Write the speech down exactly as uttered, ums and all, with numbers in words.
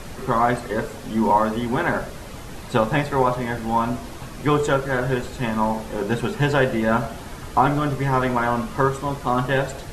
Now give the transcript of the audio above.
prize if you are the winner. So thanks for watching, everyone. Go check out his channel. Uh, this was his idea. I'm going to be having my own personal contest